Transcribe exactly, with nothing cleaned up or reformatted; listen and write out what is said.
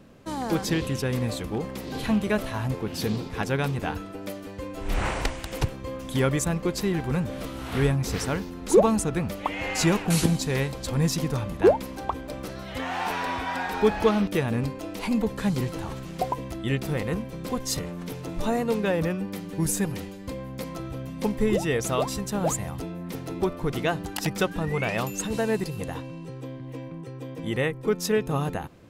꽃을 디자인해주고 향기가 다한 꽃은 가져갑니다. 기업이 산 꽃의 일부는 요양시설, 소방서 등 지역 공동체에 전해지기도 합니다. 꽃과 함께하는 행복한 일터. 일터에는 꽃을, 화훼농가에는 웃음을. 홈페이지에서 신청하세요. 꽃코디가 직접 방문하여 상담해드립니다. 일에 꽃을 더하다.